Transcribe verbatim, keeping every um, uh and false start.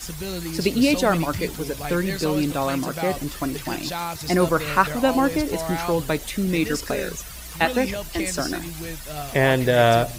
So the E H R market was a thirty billion dollars market in twenty twenty, and over half of that market is controlled by two major players, Epic and Cerner. And uh,